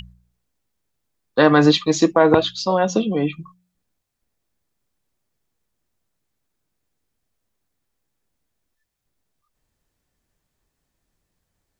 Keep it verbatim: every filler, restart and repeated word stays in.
É, mas as principais acho que são essas mesmo.